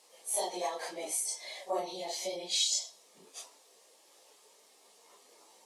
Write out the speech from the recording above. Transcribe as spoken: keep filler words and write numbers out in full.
said the alchemist when he had finished.